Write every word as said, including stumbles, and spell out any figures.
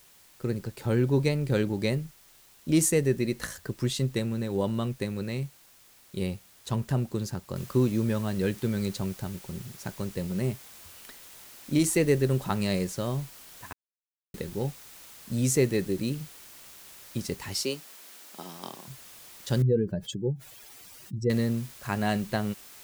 그러니까 결국엔 결국엔 일 세대들이 다 그 불신 때문에, 원망 때문에, 예, 정탐꾼 사건, 그 유명한 열두 명의 정탐꾼 사건 때문에 일 세대들은 광야에서 다 되고 이 세대들이 이제 다시 어, 전열을 갖추고 이제는 가나안 땅